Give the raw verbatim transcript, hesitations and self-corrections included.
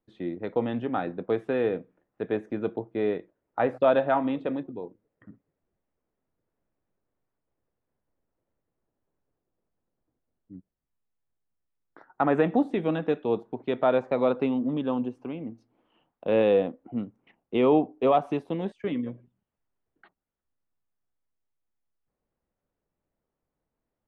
assistir. Recomendo demais. Depois você, você pesquisa porque a história realmente é muito boa. Ah, mas é impossível, né, ter todos, porque parece que agora tem um, um milhão de streamings. É, eu, eu assisto no streaming.